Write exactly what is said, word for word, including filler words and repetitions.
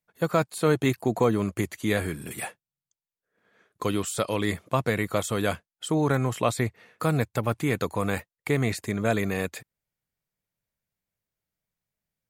ja katsoi pikkukojun pitkiä hyllyjä. Kojussa oli paperikasoja, suurennuslasi, kannettava tietokone, kemistin välineet